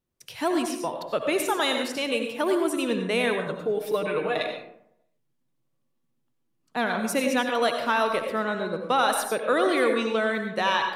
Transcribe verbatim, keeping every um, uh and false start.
Kelly's fault, but based on my understanding, Kelly wasn't even there when the pool floated away. I don't know, he said he's not going to let Kyle get thrown under the bus, but earlier we learned that